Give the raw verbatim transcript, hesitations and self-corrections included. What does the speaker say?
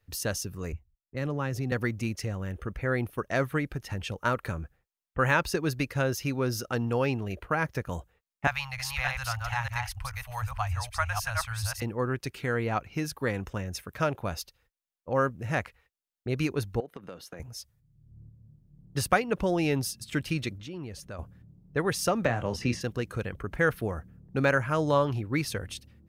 obsessively, analyzing every detail and preparing for every potential outcome. Perhaps it was because he was annoyingly practical, having expanded on tactics put forth by his predecessors in order to carry out his grand plans for conquest. Or, heck, maybe it was both of those things. Despite Napoleon's strategic genius, though, there were some battles he simply couldn't prepare for, no matter how long he researched,